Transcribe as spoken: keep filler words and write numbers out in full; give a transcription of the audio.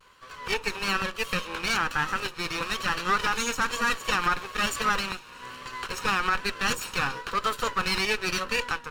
ये कितने M L की पैकिंग में आता है, हम इस वीडियो में जानेंगे। और जानेंगे साथ ही साथ इसके एम आर पी प्राइस के बारे में, इसका एम आर पी प्राइस क्या है। तो दोस्तों बने रहिए वीडियो के अंत।